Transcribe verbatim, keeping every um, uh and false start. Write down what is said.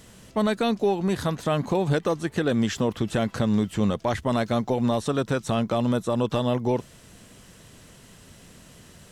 Պաշտպանական կողմի խնդրանքով հետաձգել է միջնորդության քննությունը։ Պաշտպանական կողմն ասել է, թե ցանկանում է ծանոթանալ գործ